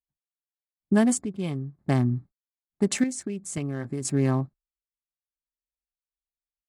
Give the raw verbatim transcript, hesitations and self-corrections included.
Let us begin, then. The true sweet singer of Israel.